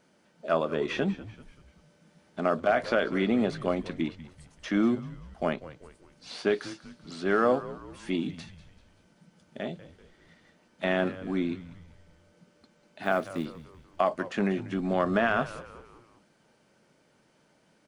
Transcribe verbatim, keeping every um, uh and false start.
elevation, and our backside reading is going to be two point six zero feet. Okay? And we have the opportunity to do more math.